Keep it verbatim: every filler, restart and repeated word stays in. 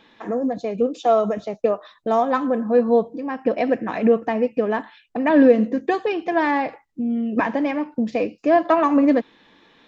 đúng không? Bạn sẽ run sợ, bạn sẽ kiểu lo lắng, vẫn hồi hộp, nhưng mà kiểu em vẫn nói được tại vì kiểu là em đã luyện từ trước ấy, tức là um, bản thân em nó cũng sẽ kiểu trong lòng mình thì